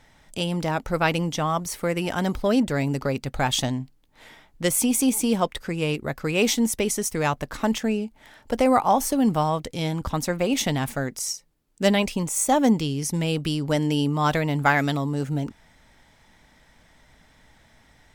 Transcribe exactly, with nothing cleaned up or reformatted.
aimed at providing jobs for the unemployed during the Great Depression. The C C C helped create recreation spaces throughout the country, but they were also involved in conservation efforts. The nineteen seventies may be when the modern environmental movement